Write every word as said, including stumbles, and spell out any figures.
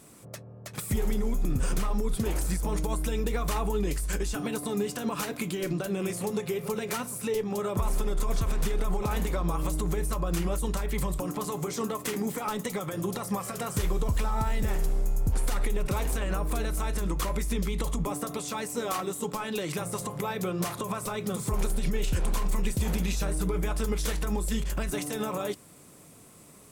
Vier Minuten, Mammutmix, die Spongebob-Slang, Digga, war wohl nix. Ich hab mir das noch nicht einmal halb gegeben. Deine nächste Runde geht wohl dein ganzes Leben. Oder was für eine Torture fällt dir da wohl ein, Digga? Mach was du willst, aber niemals und Type wie von Spongebob auf Wish und auf Demo für ein, Digga. Wenn du das machst, halt das Ego doch kleine. Stuck in der dreizehn, Abfall der Zeiten. Du copyst den Beat, doch du Bastard bist scheiße. Alles so peinlich, lass das doch bleiben, mach doch was eigenes. Du frontest nicht mich, du konfrontierst dir die, die Scheiße bewerten mit schlechter Musik. Ein sechzehner reicht.